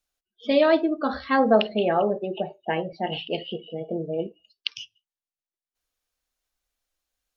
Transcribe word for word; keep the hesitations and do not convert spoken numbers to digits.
Lle oedd i'w gochel fel rheol ydyw gwestai siaredu'r Saesneg ynddynt.